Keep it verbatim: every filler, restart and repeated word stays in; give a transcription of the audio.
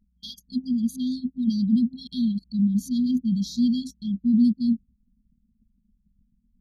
Es utilizado por el grupo en los comerciales dirigidos al público